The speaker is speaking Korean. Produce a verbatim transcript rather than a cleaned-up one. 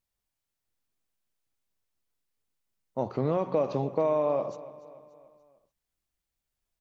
어, 경영학과 전과